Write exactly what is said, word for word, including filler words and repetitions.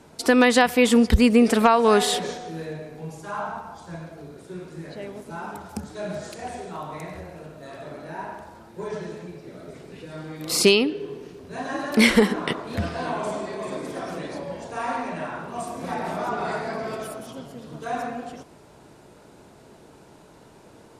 Também já fez um pedido de intervalo hoje. Como sabe, estamos, a senhora Presidente sabe, estamos excepcionalmente a trabalhar hoje das vinte horas. Sim. Não, não, não. Está enganado. O nosso trabalho vai acabar.